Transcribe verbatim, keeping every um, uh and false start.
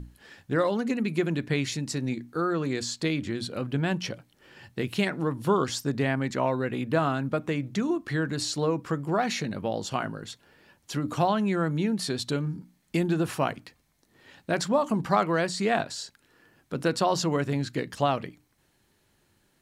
They're only going to be given to patients in the earliest stages of dementia. They can't reverse the damage already done, but they do appear to slow progression of Alzheimer's through calling your immune system into the fight. That's welcome progress, yes, but that's also where things get cloudy.